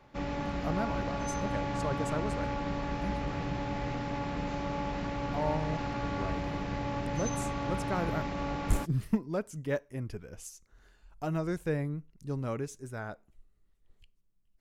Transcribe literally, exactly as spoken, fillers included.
A memory bias. Okay, so I guess I was right. Alright. Let's let's guide, uh, let's get into this. Another thing you'll notice is that